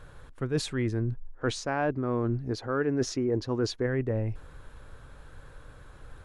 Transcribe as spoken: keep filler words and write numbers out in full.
For this reason, her sad moan is heard in the sea until this very day.